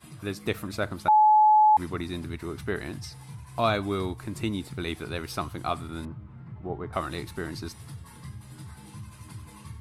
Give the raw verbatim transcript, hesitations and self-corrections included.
there's different circumstances, everybody's individual experience, I will continue to believe that there is something other than what we're currently experiencing.